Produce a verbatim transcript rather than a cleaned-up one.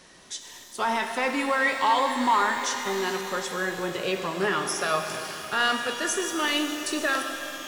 So I have February, all of March, and then of course we're going to go into April now. So, um, but this is my two thousand